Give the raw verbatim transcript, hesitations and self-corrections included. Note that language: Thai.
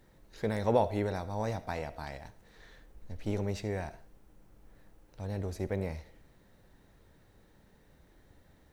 คือนายเขาบอกพี่ไปแล้วเพราะว่าอย่าไปอย่าไปอ่ะแต่พี่ก็ไม่เชื่อแล้วเนี่ยดูซิเป็นไง